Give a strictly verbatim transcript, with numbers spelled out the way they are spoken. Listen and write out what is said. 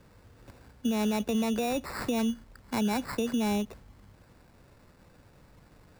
Но она помогает всем, она все знает.